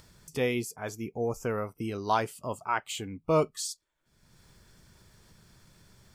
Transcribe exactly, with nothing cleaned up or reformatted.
days as the author of the Life of Action books.